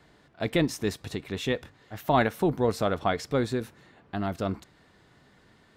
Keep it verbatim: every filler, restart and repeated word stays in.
Against this particular ship, I fired a full broadside of high explosive, and I've done